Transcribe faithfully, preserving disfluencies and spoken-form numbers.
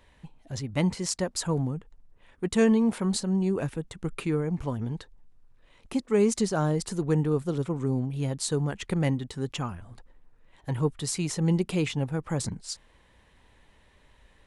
as he bent his steps homeward, returning from some new effort to procure employment, Kit raised his eyes to the window of the little room he had so much commended to the child, and hoped to see some indication of her presence.